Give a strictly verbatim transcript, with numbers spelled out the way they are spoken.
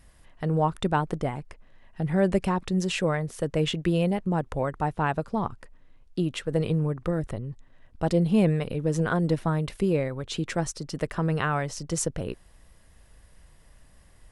and walked about the deck, and heard the captain's assurance that they should be in at Mudport by five o'clock, each with an inward burthen, but in him it was an undefined fear which he trusted to the coming hours to dissipate.